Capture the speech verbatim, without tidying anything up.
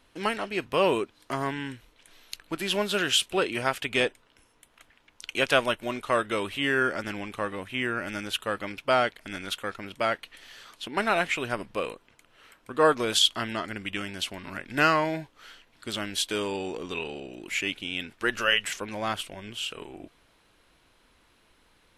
it might not be a boat. Um, with these ones that are split, you have to get, you have to have like one car go here, and then one car go here, and then this car comes back, and then this car comes back. So it might not actually have a boat. Regardless, I'm not going to be doing this one right now, because I'm still a little shaky and bridge rage from the last one, so...